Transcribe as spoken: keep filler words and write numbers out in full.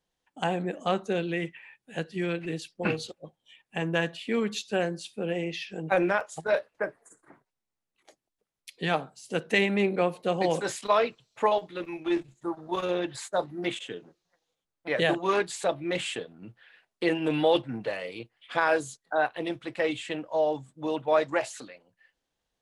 I'm utterly at your disposal. And that huge transformation. And that's the, the yeah, it's the taming of the horse. It's the slight problem with the word submission. Yeah, yeah. The word submission in the modern day has uh, an implication of worldwide wrestling.